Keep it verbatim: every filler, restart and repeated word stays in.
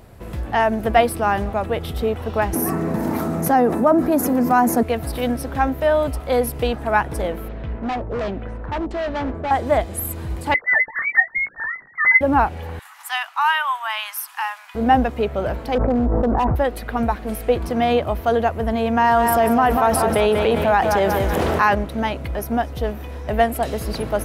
Um, the baseline by which to progress. So one piece of advice I give students at Cranfield is be proactive. Make links. Come to events like this. Take them up. So I always um, remember people that have taken some effort to come back and speak to me or followed up with an email. So my advice would be be proactive and make as much of events like this as you possibly can.